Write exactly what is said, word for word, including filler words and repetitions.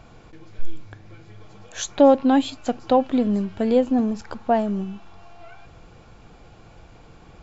что относится к топливным полезным ископаемым